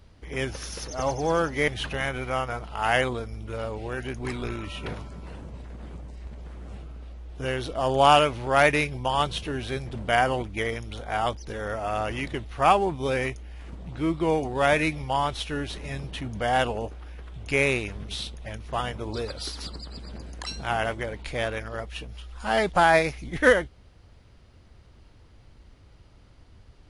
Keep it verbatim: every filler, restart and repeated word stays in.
It's a horror getting stranded on an island. Uh, where did we lose you? There's a lot of writing monsters into battle games out there. Uh, you could probably Google writing monsters into battle games and find a list. Alright, I've got a cat interruption. Hi, Pie. You're a